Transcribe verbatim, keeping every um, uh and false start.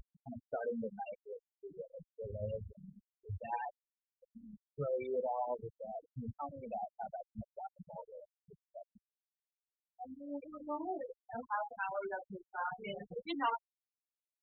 kind of starting the night with the leg, and did that throw you at all? Did that, can you tell me about how that kind of got involved with discussion? I mean, it was only a half an hour that we got in. We did not